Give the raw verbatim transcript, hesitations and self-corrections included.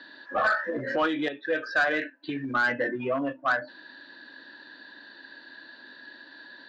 Before you get too excited, keep in mind that the only price